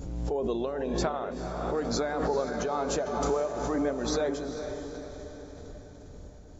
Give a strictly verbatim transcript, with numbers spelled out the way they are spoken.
for the learning time. For example, under John chapter twelve, the three member section,